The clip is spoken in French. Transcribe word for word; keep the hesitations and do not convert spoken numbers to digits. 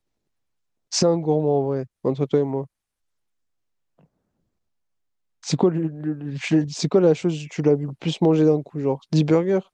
C'est un gourmand en vrai, entre toi et moi. C'est quoi, le, le- le- c'est quoi la chose que tu l'as vu le plus manger d'un coup, genre dix burgers?